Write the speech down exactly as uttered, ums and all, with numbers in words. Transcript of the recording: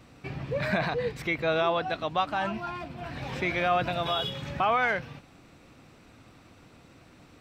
Skay kagawad na kabakan. Skay kagawad na kabakan. Power!